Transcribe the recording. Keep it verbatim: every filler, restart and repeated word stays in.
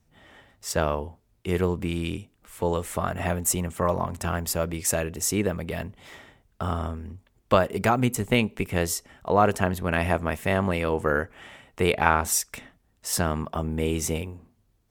So it'll be full of fun. I haven't seen them for a long time, so I'd be excited to see them again. Um, but it got me to think, because a lot of times when I have my family over, they ask some amazing